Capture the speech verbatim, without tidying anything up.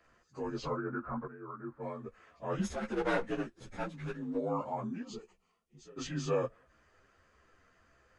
going to starting a new company or a new fund. Uh, he's talking about getting, concentrating more on music. He says he's uh,